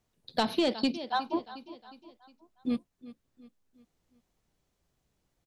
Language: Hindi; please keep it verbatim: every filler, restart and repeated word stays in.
काफी अच्छी थी।